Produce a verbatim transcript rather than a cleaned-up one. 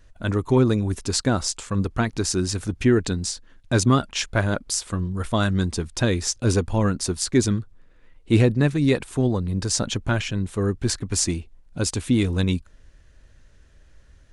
and recoiling with disgust from the practices of the Puritans, as much, perhaps, from refinement of taste as abhorrence of schism, he had never yet fallen into such a passion for episcopacy as to feel any